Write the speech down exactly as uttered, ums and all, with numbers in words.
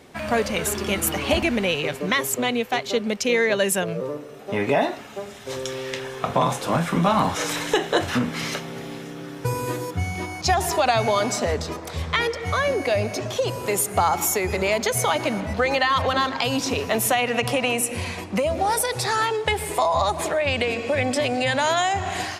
Protest against the hegemony of mass-manufactured materialism. Here we go. A bath toy from Bath. Just what I wanted. And I'm going to keep this Bath souvenir just so I can bring it out when I'm eighty and say to the kiddies, there was a time before three D printing, you know?